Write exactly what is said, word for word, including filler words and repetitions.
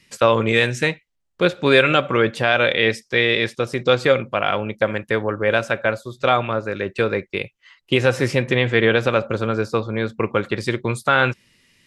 estadounidense, pues pudieron aprovechar este, esta situación para únicamente volver a sacar sus traumas del hecho de que quizás se sienten inferiores a las personas de Estados Unidos por cualquier circunstancia